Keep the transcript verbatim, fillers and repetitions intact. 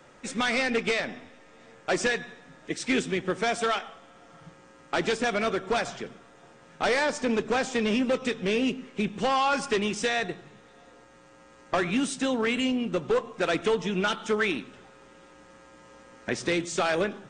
raised my hand again. I said, excuse me, Professor, I, I just have another question. I asked him the question, and he looked at me, he paused, and he said, are you still reading the book that I told you not to read? I stayed silent.